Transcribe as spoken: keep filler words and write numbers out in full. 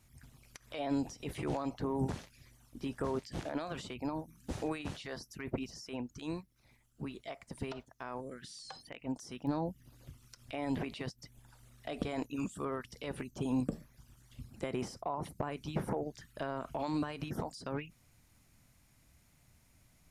And if you want to decode another signal, we just repeat the same thing. We activate our second signal and we just again invert everything that is off by default, uh, on by default, sorry.